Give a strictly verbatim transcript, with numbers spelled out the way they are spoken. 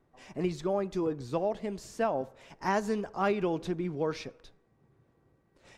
And he's going to exalt himself as an idol to be worshipped.